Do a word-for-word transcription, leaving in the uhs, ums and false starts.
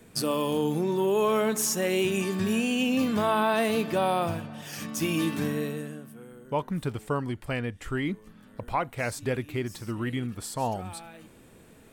O Lord, save me, my God, deliver. Welcome to The Firmly Planted Tree, a podcast dedicated to the reading of the Psalms.